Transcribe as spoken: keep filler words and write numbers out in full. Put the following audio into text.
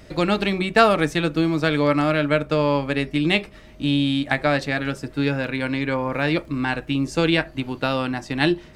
Con otro invitado, recién lo tuvimos al gobernador Alberto Bretilnec y acaba de llegar a los estudios de Río Negro Radio Martín Soria, diputado nacional.